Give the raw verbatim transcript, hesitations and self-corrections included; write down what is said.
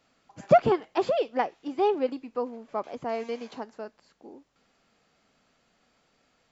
still can actually like is there really people who from S I M then they transfer to school